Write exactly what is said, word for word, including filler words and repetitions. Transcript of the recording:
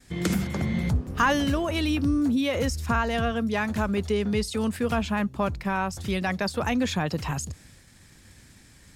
Hallo ihr Lieben, hier ist Fahrlehrerin Bianca mit dem Mission Führerschein Podcast. Vielen Dank, dass du eingeschaltet hast.